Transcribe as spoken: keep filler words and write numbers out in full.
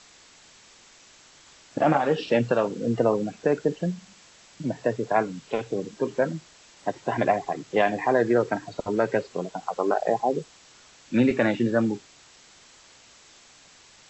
لا معلش، انت لو انت لو محتاج ترسم، محتاج تتعلم تكتب دكتور فعلا، هتستحمل اي حاجه. يعني الحلقه دي لو كان حصل لها كسر ولا كان حصل لها اي حاجه، مين اللي كان هيشيل ذنبه؟